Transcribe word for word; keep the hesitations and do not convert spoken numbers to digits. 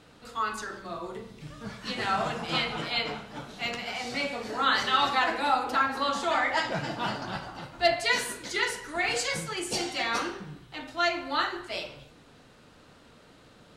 concert mode, you know, and, and, and, and, and make them run. Oh, gotta go, time's a little short. But just, just graciously sit down and play one thing.